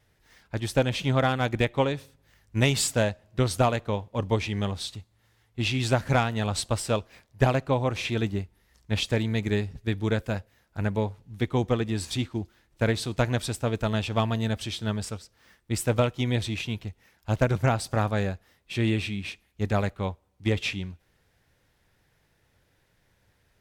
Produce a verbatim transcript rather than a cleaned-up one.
Ať už jste dnešního rána kdekoliv, nejste dost daleko od Boží milosti. Ježíš zachránil a spasil daleko horší lidi, než kterými kdy vy budete, anebo vykoupil lidi z hříchu, které jsou tak nepředstavitelné, že vám ani nepřišli na mysl. Vy jste velkými hříšníky, ale ta dobrá zpráva je, že Ježíš je daleko větším